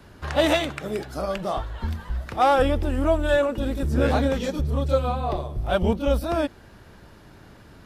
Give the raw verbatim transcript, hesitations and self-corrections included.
헤이 헤이 형님 사랑한다. 아 이게 또 유럽 여행을 또 이렇게 들려주게. 아니 얘도 들었잖아. 아니 못 들었어요.